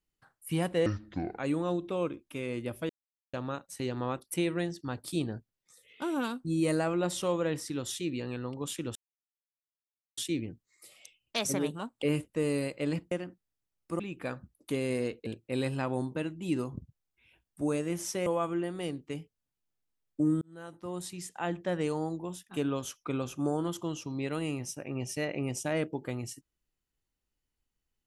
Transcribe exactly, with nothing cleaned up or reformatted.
Fíjate, Esto. hay un autor que ya falleció, se llama- se llamaba Terence McKenna, Ujú. y él habla sobre el psilocibian, el hongo psilocibian. Ese Él, mismo. este, él exper- explica que el, el eslabón perdido puede ser probablemente una dosis alta de hongos que los, que los monos consumieron en esa, en ese, en esa época, en ese